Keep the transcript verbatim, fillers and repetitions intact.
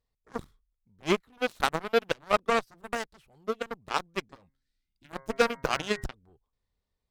Break রুমের সাধারণের ব্যবহার করা সোফাটায় একটা সন্দেহজনক দাগ দেখলাম। এবার থেকে আমি দাঁড়িয়েই থাকবো।